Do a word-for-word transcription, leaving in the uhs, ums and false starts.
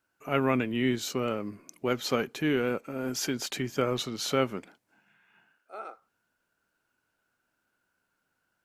I run a news um, website too uh, uh, since two thousand seven. Ah,